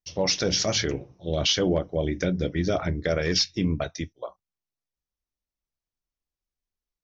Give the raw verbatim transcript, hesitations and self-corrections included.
La resposta és fàcil: la seua qualitat de vida encara és imbatible.